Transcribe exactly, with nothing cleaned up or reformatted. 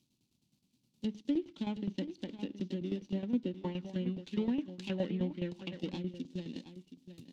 The spacecraft is expected to produce never-before-seen pure, pilot-no-gear for the icy planet.